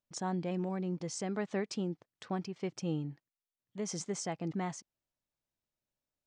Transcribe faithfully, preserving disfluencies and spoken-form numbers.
Sunday morning, December thirteenth, twenty fifteen. This is the second message.